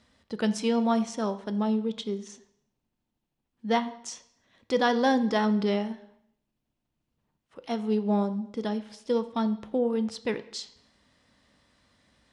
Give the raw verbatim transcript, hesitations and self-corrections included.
to conceal myself and my riches. That did I learn down there. For every one did I still find poor in spirit,